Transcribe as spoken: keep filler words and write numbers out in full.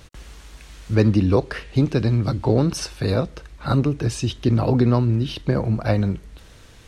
Wenn die Lok hinter den Waggons fährt, handelt es sich genau genommen nicht mehr um einen